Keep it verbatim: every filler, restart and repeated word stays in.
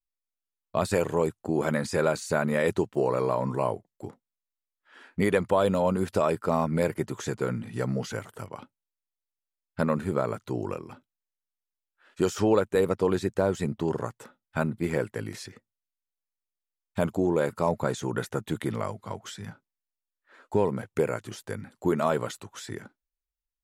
Ase roikkuu hänen selässään ja etupuolella on laukku. Niiden paino on yhtä aikaa merkityksetön ja musertava. Hän on hyvällä tuulella. Jos huulet eivät olisi täysin turrat, hän viheltelisi. Hän kuulee kaukaisuudesta tykinlaukauksia. Kolme perätysten kuin aivastuksia.